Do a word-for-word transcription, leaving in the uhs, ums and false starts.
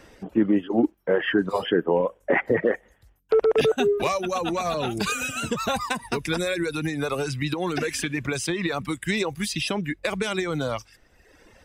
Petit bisou, euh, je suis devant chez toi. Waouh, waouh, waouh. Donc la nana lui a donné une adresse bidon, le mec s'est déplacé, il est un peu cuit et en plus il chante du Herbert Léonard.